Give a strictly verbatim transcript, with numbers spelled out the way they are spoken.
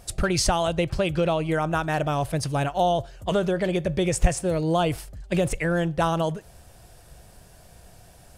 It's pretty solid. They played good all year. I'm not mad at my offensive line at all, although they're going to get the biggest test of their life against Aaron Donald.